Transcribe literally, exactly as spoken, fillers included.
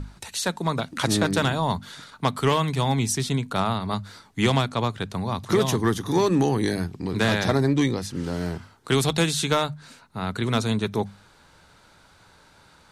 택시 잡고 막 같이 음. 갔잖아요. 막 그런 경험이 있으시니까 막 위험할까봐 그랬던 것 같고요. 그렇죠, 그렇죠. 그건 뭐 예, 뭐 네. 잘한 행동인 것 같습니다. 예. 그리고 서태지 씨가 아 그리고 나서 이제 또